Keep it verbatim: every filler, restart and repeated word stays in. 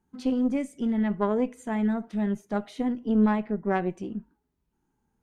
changes in anabolic signal transduction in microgravity.